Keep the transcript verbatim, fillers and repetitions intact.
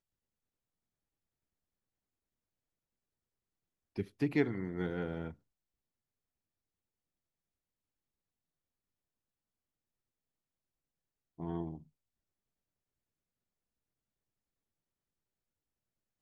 تفتكر آه، آه،